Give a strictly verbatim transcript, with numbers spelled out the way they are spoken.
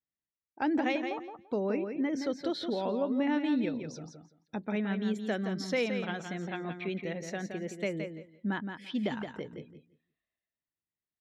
Andremo poi nel sottosuolo meraviglioso. A prima vista non sembra, sembrano più interessanti le stelle, ma fidatevi.